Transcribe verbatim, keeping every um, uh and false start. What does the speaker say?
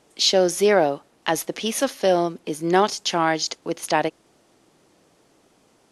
shows zero as the piece of film is not charged with static